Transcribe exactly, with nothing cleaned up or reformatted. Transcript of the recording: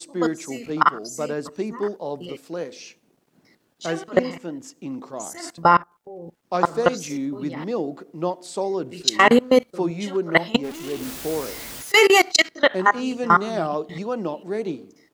spiritual people, but as people of the flesh, as infants in Christ. I fed you with milk, not solid food, for you were not yet ready for it. And even now you are not ready,